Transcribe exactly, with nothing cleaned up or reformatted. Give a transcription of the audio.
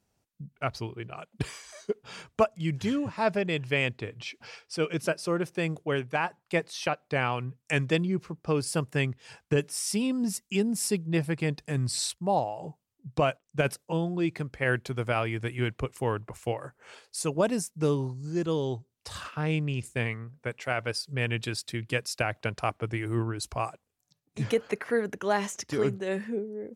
Absolutely not. But you do have an advantage. So it's that sort of thing where that gets shut down, and then you propose something that seems insignificant and small, but that's only compared to the value that you had put forward before. So what is the little tiny thing that Travis manages to get stacked on top of the Uhuru's pot? You get the crew of the glass to clean the Uhuru.